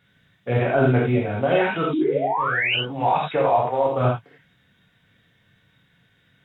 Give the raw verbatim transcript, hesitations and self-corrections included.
المدينة. ما يحدث في معسكر عرابة